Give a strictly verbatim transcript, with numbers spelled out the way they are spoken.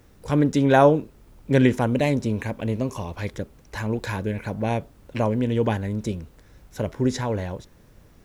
ความเป็นจริงแล้วเงินรีฟันไม่ได้จริงๆครับอันนี้ต้องขออภัยกับทางลูกค้าด้วยนะครับว่าเราไม่มีนโยบายนั้นจริงๆสำหรับผู้ที่เช่าแล้ว